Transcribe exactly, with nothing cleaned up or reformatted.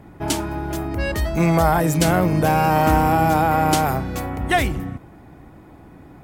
mas não dá. E aí?